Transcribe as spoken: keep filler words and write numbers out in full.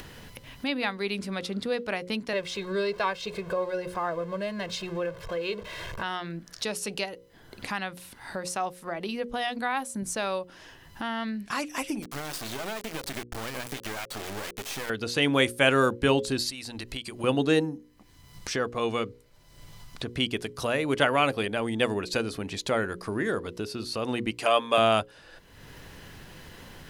Maybe I'm reading too much into it, but I think that if she really thought she could go really far at Wimbledon, that she would have played um, just to get kind of herself ready to play on grass. And so um, I, I think grass is, I, mean, I think that's a good point, and I think you're absolutely right. That Sharapova, the same way Federer built his season to peak at Wimbledon, Sharapova to peak at the clay, which ironically, now you never would have said this when she started her career, but this has suddenly become uh,